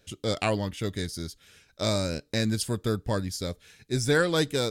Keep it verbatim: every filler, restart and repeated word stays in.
uh, hour long showcases, uh, and it's for third party stuff. Is there like a